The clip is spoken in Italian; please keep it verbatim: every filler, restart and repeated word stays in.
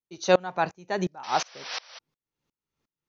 Sì, c'è una partita di basket.